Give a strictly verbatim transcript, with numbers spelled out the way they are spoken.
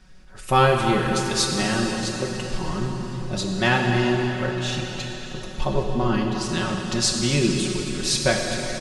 For five years this man was looked upon as a madman or a cheat, but the public mind is now disabused with respect